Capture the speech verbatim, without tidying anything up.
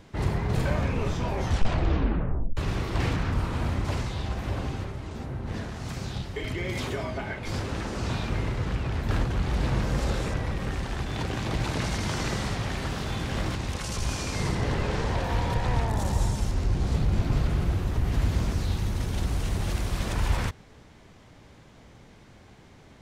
Engage jump packs.